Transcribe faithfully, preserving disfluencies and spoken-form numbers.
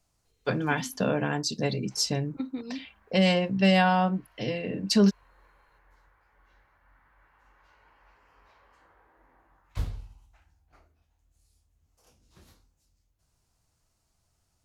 Üniversite öğrencileri için Hı hı. e, veya e, çalış